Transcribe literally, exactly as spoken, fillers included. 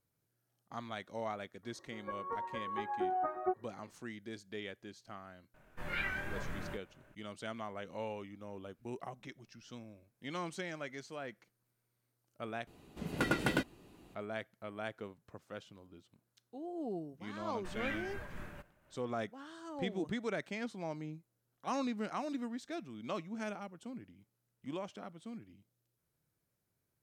I'm like, oh, I like this came up, I can't make it, but I'm free this day at this time. Let's reschedule. You know what I'm saying? I'm not like, oh, you know, like, well, I'll get with you soon. You know what I'm saying? Like, it's like a lack, a lack, a lack of professionalism. Ooh, wow, you know what I'm saying? Jordan? So like, wow. people, people that cancel on me, I don't even, I don't even reschedule. No, you had an opportunity. You lost your opportunity.